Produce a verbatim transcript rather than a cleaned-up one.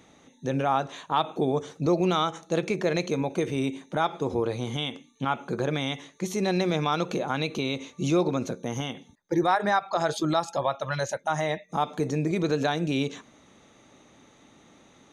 दिन रात आपको दोगुना तरक्की करने के मौके भी प्राप्त हो रहे हैं। आपके घर में किसी नन्हे मेहमानों के आने के योग बन सकते हैं। परिवार में आपका हर्षोल्लास का वातावरण रह सकता है। आपकी ज़िंदगी बदल जाएंगी।